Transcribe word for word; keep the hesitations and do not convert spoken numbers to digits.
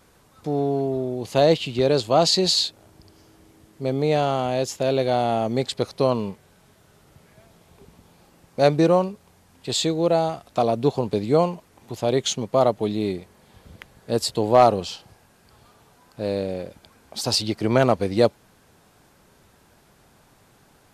που θα έχει γερές βάσεις με μία, έτσι θα έλεγα, μίξ παιχτών έμπειρων και σίγουρα ταλαντούχων παιδιών που θα ρίξουμε πάρα πολύ έτσι το βάρος ε, στα συγκεκριμένα παιδιά